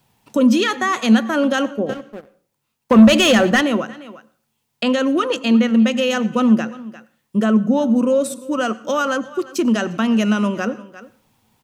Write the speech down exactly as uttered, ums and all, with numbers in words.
ko jiyata e natal ngal ko ko mbegeyal danewal e ngal woni e nder mbegeyal gongal ngal goobu ros kural olal kuccitngal bange nanongal